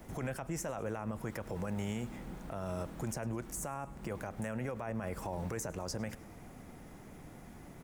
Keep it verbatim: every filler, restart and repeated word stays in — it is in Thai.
คุณนะครับที่สละเวลามาคุยกับผมวันนี้คุณชาญวุฒิทราบเกี่ยวกับแนวนโยบายใหม่ของบริษัทเราใช่ไหม